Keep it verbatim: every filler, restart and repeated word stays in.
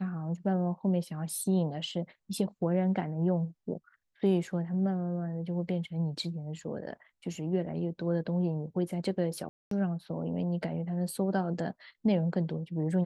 它好像慢慢后面想要吸引的是一些活人感的用户，所以说它慢慢慢慢的就会变成你之前说的，就是越来越多的东西你会在这个小说上搜，因为你感觉它能搜到的内容更多。就比如说